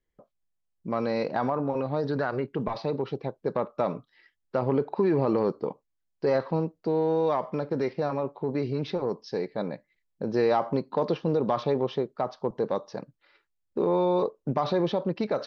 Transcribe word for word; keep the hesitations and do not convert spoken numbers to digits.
মানে আমার মনে হয় যদি আমি একটু বাসায় বসে থাকতে পারতাম তাহলে খুবই ভালো হতো। তো এখন তো আপনাকে দেখে আমার খুবই হিংসা হচ্ছে এখানে, যে আপনি কত সুন্দর বাসায় বসে কাজ করতে পাচ্ছেন। তো বাসায় বসে আপনি কি কাজ